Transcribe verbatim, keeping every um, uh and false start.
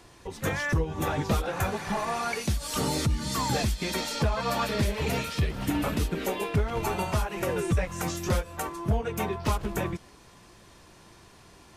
We about to have a party. Let's get it started. I'm looking for a girl with a body and a sexy strut. Wanna get it poppin', baby.